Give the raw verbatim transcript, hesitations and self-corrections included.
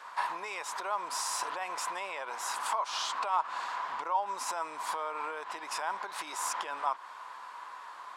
nedströms längst ner, första bromsen för till exempel fisken att